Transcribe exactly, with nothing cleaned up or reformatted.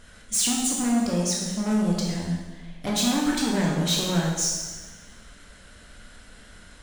The streets of many days were familiar to her, and she knew pretty well where she was.